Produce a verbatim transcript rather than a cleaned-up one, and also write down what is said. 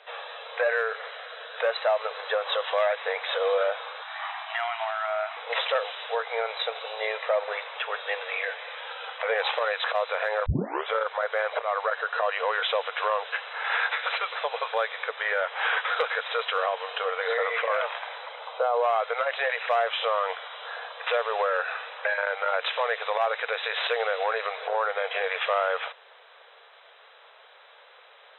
better, best album that we've done so far, I think. So, uh, you know, and we're, uh, we'll start working on something new probably towards the end of the year. I think it's funny, it's called The Hangar Bruiser. My band put out a record called You Owe Yourself a Drunk. It's almost like it could be a, like a sister album to it. I think it's kind of fun. Now, uh, the nineteen eighty-five song, it's everywhere. And uh, it's funny because a lot of the kids I see singing it weren't even born in nineteen eighty-five.